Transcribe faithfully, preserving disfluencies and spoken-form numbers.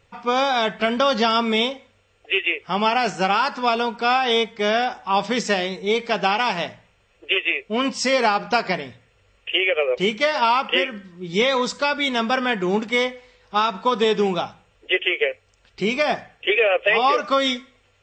टंडो जाम में जी जी हमारा ज़राअत वालों का एक ऑफिस है, एक अदारा है जी जी, उनसे राब्ता करें। ठीक है दादा, ठीक है। आप फिर ये उसका भी नंबर मैं ढूंढ के आपको दे दूंगा जी। ठीक है ठीक है ठीक है। और कोई